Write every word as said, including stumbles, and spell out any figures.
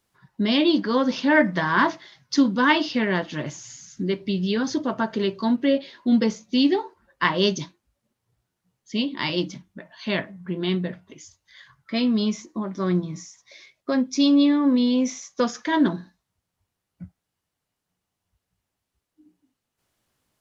Mary got her dad to buy her a dress. Le pidió a su papá que le compre un vestido a ella. ¿Sí? A ella. Her. Remember, please. Okay, Miss Ordóñez. Continue, Miss Toscano.